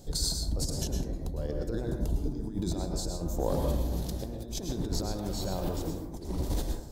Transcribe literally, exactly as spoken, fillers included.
a section of gameplay that they're going to completely redesign the sound for. And in addition to designing the sound,